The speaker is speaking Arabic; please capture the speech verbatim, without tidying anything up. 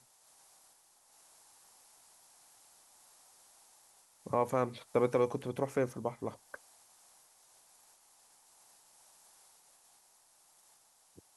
اه فاهم. طب انت كنت بتروح فين في البحر الاحمر؟